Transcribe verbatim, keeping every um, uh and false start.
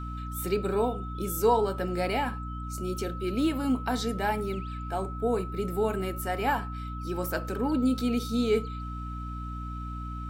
Сребром и золотом горя, с нетерпеливым ожиданием толпой придворные царя, его сотрудники лихие